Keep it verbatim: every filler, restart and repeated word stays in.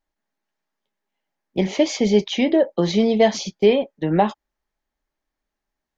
Il fait ses études aux universités de Marburg.